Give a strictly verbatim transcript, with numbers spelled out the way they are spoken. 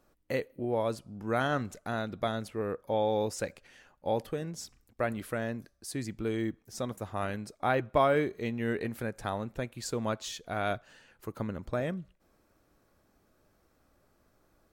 It was rammed, and the bands were all sick. All Twins, Brand New Friend, Susie Blue, Son of the Hounds. I bow in your infinite talent. Thank you so much uh, for coming and playing.